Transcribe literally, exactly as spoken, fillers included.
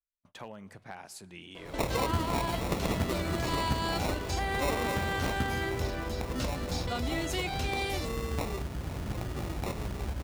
towing capacity. The music